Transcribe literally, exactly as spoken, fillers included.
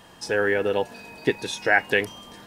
area that'll get distracting.